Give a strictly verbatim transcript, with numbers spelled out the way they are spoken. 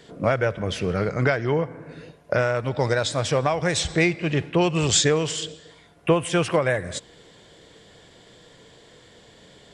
não é, Beto Massura? Angariou uh, no Congresso Nacional o respeito de todos os seus, todos os seus colegas.